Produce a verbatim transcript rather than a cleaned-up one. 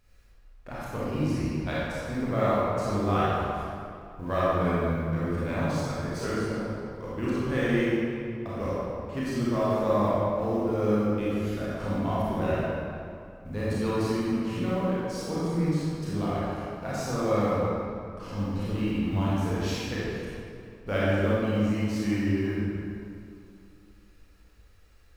That's so easy. I have to think about to life rather than everything else. I think so. It's like, I've got bills to pay, I've got kids to look after, all the issues that come after that. Then to be able to, you know what, it's, what does it mean to, to life? That's a complete mindset shift that is not easy to